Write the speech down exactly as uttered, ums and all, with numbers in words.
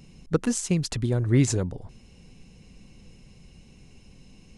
but this seems to be unreasonable.